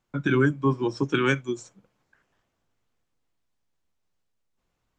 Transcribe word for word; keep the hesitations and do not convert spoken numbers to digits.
الويندوز وصوت الويندوز.